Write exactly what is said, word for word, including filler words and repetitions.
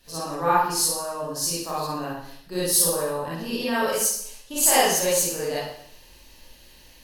is on the rocky soil, and the seed falls on the good soil. And he, you know, it's he says basically that